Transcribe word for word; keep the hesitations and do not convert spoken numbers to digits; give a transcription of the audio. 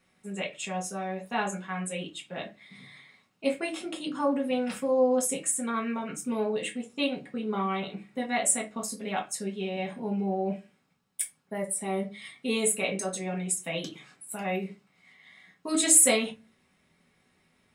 extra, so a thousand pounds each. But if we can keep hold of him for six to nine months more, which we think we might, the vet said possibly up to a year or more, but uh, he is getting dodgy on his feet, so we'll just see.